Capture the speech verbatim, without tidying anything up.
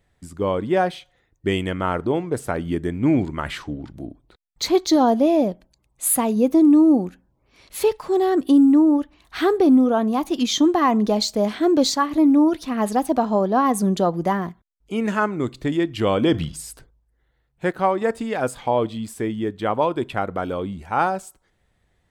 پرهیزگاریش بین مردم به سید نور مشهور بود. چه جالب، سید نور. فکر کنم این نور هم به نورانیت ایشون برمیگشته، هم به شهر نور که حضرت بهاءالله از اونجا بودن. این هم نکته جالبی است. حکایتی از حاجی سید جواد کربلایی هست